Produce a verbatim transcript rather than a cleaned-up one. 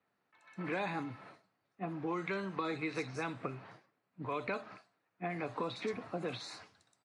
Graham, emboldened by his example, got up and accosted others.